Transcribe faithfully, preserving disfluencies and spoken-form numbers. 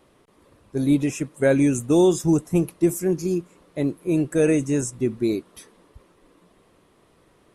The leadership values those who think differently and encourages debate.